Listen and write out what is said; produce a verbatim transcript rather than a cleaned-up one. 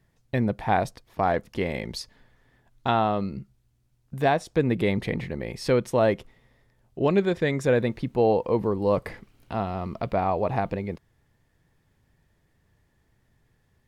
in the past five games. Um, that's been the game changer to me. So it's like one of the things that I think people overlook um, about what happened against